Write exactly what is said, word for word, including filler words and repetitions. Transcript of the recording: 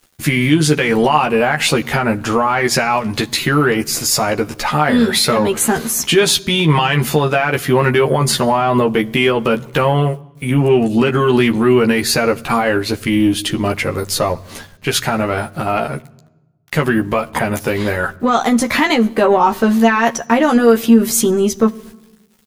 if you use it a lot, it actually kind of dries out and deteriorates the side of the tire. Mm, so that makes sense. Just be mindful of that. If you want to do it once in a while, no big deal, but don't, you will literally ruin a set of tires if you use too much of it. So just kind of a uh, cover your butt kind of thing there. Well, and to kind of go off of that, I don't know if you've seen these before.